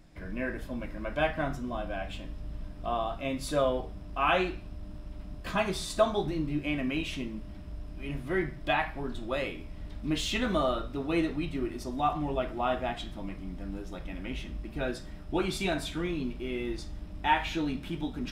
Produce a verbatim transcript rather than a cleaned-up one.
narrative filmmaker. My background's in live action. Uh, and so I kind of stumbled into animation in a very backwards way. Machinima, the way that we do it, is a lot more like live action filmmaking than it is like animation. Because what you see on screen is actually people controlling